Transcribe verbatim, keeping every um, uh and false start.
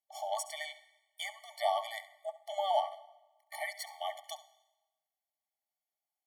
ഹോസ്റ്റലിൽ എന്നും രാവിലെ ഉപ്പുമാവാണ്. കഴിച്ച് മടുത്തു.